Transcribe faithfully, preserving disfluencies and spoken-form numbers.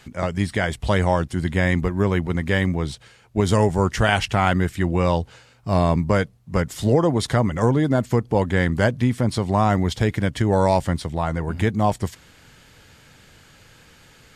Uh, these guys play hard through the game, but really when the game was was over, trash time, if you will. Um, but but Florida was coming early in that football game. That defensive line was taking it to our offensive line. They were getting off the